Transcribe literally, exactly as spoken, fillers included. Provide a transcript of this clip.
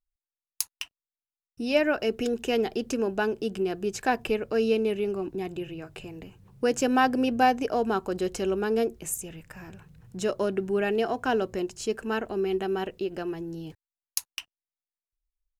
Yiero e piny Kenya itimo bang' higni abich ka ker oyiene ringo nyadiriyo kende. Weche mag mibadhi omako jotelo mang'eny e sirkal. Jo od bura ne okalo pend chik mar omenda mar higa manyien.